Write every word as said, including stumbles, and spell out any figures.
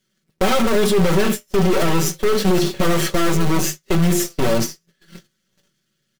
Daraus übersetzte die Aristoteles-Paraphrasen des Themistios.